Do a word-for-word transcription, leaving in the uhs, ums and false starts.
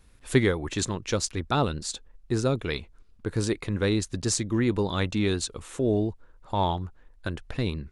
A figure which is not justly balanced is ugly, because it conveys the disagreeable ideas of fall, harm, and pain.